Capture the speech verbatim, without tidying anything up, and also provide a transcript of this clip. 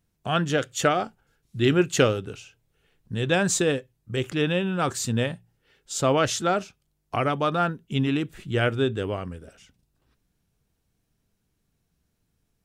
Ancak çağ demir çağıdır. Nedense beklenenin aksine savaşlar arabadan inilip yerde devam eder.